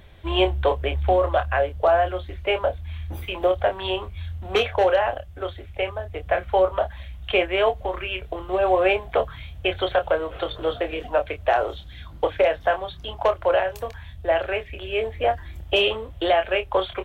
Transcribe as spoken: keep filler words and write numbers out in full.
de forma adecuada a los sistemas, sino también mejorar los sistemas de tal forma que de ocurrir un nuevo evento, estos acueductos no se vieran afectados. O sea, estamos incorporando la resiliencia en la reconstrucción.